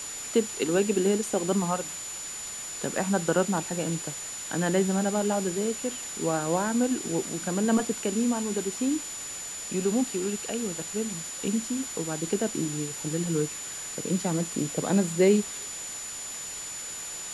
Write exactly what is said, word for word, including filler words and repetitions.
تكتب الواجب اللي هي لسه واخداه النهارده. طب إحنا اتدرّبنا على الحاجة إمتى؟ أنا لازم أنا بقى اللي أقعد أذاكر و وأعمل و وكمان لمّا تتكلمي مع المدرسين يلوموكِ يقولوا لِك أيوه ذاكري لهم أنتِ وبعد كده ابقي حلّي لها الواجب. طب أنتِ عملتِ إيه؟ طب أنا إزاي